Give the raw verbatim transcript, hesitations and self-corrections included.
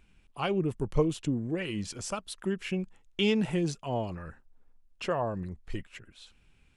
I would have proposed to raise a subscription in his honor. Charming pictures.